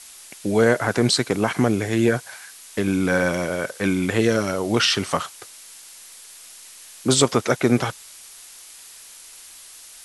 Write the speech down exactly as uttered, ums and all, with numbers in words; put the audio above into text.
وهتمسك اللحمة اللي هي ال- اللي هي وش الفخذ. بالظبط، تتأكد انت